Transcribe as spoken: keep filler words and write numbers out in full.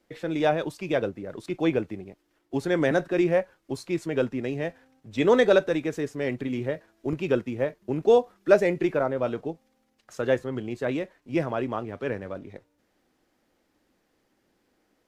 Action लिया है उसकी क्या गलती यार, उसकी कोई गलती नहीं है, उसने मेहनत करी है, उसकी इसमें गलती नहीं है। जिन्होंने गलत तरीके से इसमें एंट्री ली है उनकी गलती है, उनको प्लस एंट्री कराने वाले को सजा इसमें मिलनी चाहिए। ये हमारी मांग यहां पे रहने वाली है।